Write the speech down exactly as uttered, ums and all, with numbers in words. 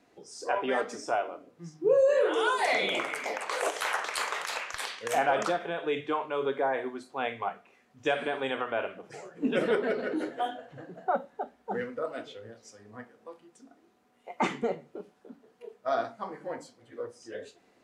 at the Arts Asylum. Nice! And I definitely don't know the guy who was playing Mike. Definitely never met him before. We haven't done that show yet, so you might get lucky tonight. Uh, how many points would you like to give?